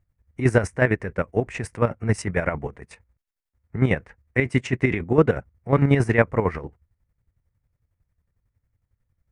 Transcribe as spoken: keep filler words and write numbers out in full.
и заставит это общество на себя работать. Нет, эти четыре года он не зря прожил.